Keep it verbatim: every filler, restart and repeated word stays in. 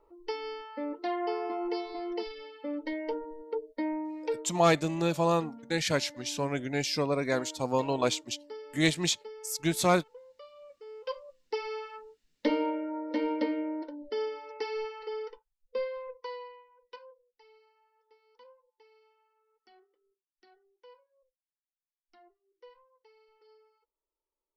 Tüm aydınlığı falan güneş açmış. Sonra güneş şuralara gelmiş, tavanına ulaşmış. Güneşmiş, gün saat